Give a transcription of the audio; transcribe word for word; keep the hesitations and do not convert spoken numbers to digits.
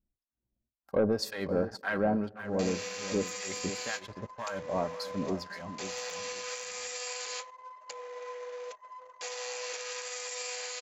For this favor, Iran was rewarded with a substantial supply of arms from Israel.